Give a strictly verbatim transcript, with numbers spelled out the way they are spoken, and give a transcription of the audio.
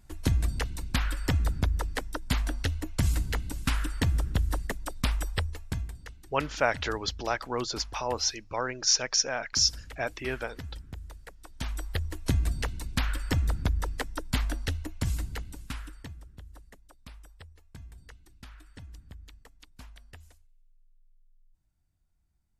One factor was Black Rose's policy barring sex acts at the event.